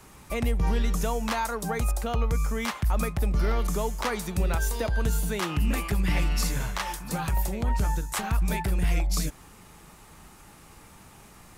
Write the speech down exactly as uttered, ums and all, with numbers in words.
And it really don't matter race, color, or creed. I make them girls go crazy when I step on the scene. Make them hate ya. Ride for 'em, drop the top, make them hate ya.